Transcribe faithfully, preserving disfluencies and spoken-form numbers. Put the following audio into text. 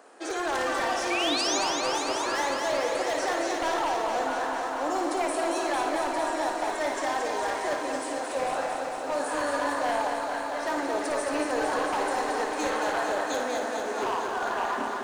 接下来讲新历史了，哎，对，这个相机刚好我们无论做生意啦，没有就是摆在家里啦，客厅书桌，或者是那个像有做生意的人就摆在那个店的那个店面。